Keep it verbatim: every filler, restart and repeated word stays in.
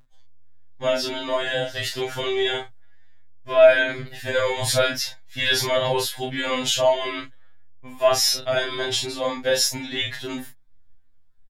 mal so eine neue Richtung von mir, weil ich finde, man muss halt vieles mal ausprobieren und schauen, was einem Menschen so am besten liegt und